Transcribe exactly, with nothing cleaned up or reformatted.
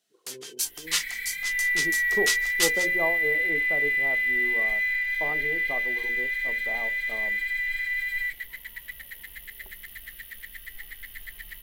Cool. Well, thank y'all. Excited to have you uh, on here, talk a little bit about um,